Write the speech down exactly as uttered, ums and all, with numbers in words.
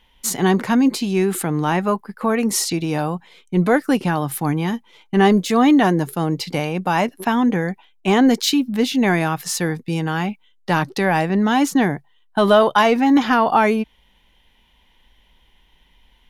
And I'm coming to you from Live Oak Recording Studio in Berkeley, California, and I'm joined on the phone today by the founder and the Chief Visionary Officer of B and I, Doctor Ivan Misner. Hello, Ivan. How are you?